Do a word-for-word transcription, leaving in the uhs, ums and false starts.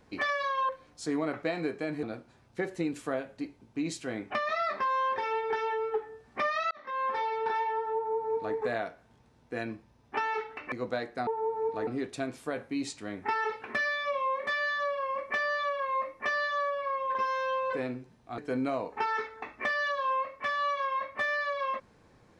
So you want to bend it, then hit the fifteenth fret D, B string. Like that. Then you go back down like here, tenth fret B string. Then hit the note.